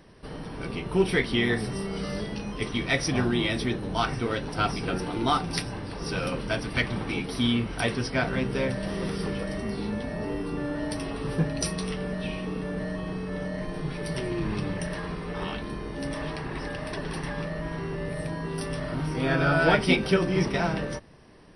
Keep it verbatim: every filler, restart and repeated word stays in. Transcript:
Okay, cool trick here. If you exit and re-enter, the locked door at the top becomes unlocked. So that's effectively a key I just got right there. And uh, I can't kill these guys.